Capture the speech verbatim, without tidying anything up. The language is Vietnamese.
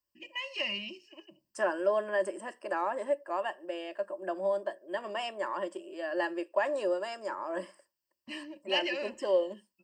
Nói gì? Chuẩn luôn là chị thích cái đó, chị thích có bạn bè, có cộng đồng hôn. Tận nếu mà mấy em nhỏ thì chị làm việc quá nhiều với mấy em nhỏ rồi. Làm việc trên trường.